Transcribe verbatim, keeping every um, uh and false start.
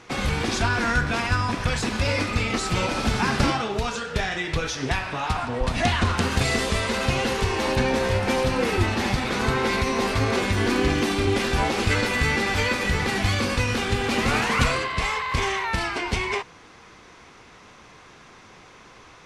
Shot her down, cause she made me slow. I thought it was her daddy, but she had five more.